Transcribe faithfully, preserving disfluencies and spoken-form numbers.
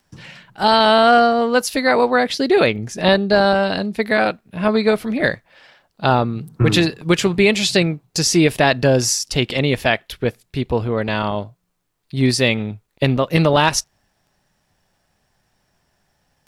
Uh, let's figure out what we're actually doing and uh, and figure out how we go from here. Um, mm-hmm. Which is which will be interesting to see if that does take any effect with people who are now using in the in the last